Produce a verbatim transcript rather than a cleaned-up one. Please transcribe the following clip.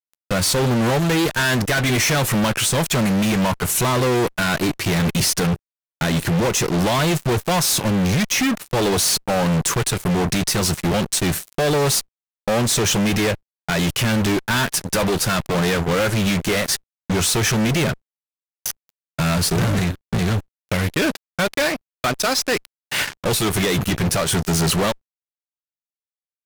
Uh, Solomon Romney and Gabby Michelle from Microsoft joining me and Mark Aflalo at eight p m Eastern. Uh, you can watch it live with us on YouTube. Follow us on Twitter for more details if you want to follow us on social media. Uh, you can do at Double Tap On Air wherever you get your social media. Uh, so there you, there you go. Very good. Okay, fantastic. Also, don't forget you can keep in touch with us as well.